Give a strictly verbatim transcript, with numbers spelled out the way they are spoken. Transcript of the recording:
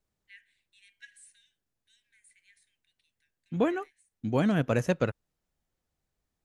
Bueno, bueno, me parece perfecto.